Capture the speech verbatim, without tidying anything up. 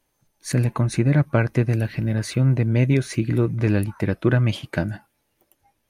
Se le considera parte de la generación de medio siglo de la literatura mexicana.